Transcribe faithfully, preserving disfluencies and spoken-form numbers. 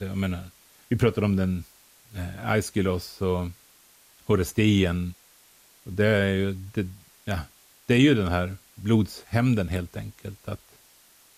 jag menar, vi pratade om den eh, Aeschylus och Orestien. Och det är ju det, ja, det är ju den här blodshämnden helt enkelt, att